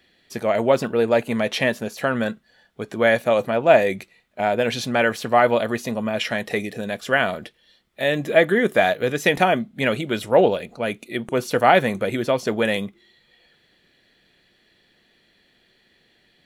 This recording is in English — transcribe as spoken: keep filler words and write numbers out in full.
ago, I wasn't really liking my chance in this tournament with the way I felt with my leg. Uh, then it was just a matter of survival every single match, trying to take it to the next round. And I agree with that. But at the same time, you know, he was rolling. Like, it was surviving, but he was also winning.